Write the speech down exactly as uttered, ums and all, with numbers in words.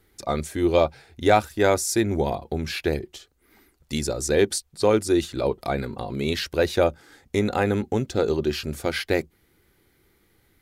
Anführer Yahya Sinwar umstellt. Dieser selbst soll sich laut einem Armeesprecher in einem unterirdischen Versteck